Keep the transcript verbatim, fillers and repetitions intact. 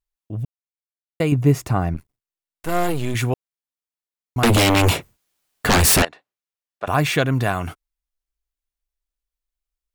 What did you say this time? The usual. My gaming, Kai said, but I shut him down.